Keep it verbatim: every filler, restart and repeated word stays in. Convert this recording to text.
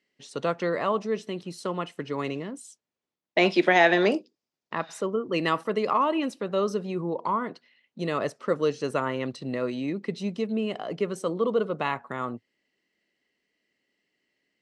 So Doctor Eldridge, thank you so much for joining us. Thank you for having me. Absolutely. Now, for the audience, for those of you who aren't, you know, as privileged as I am to know you, could you give me, uh, give us a little bit of a background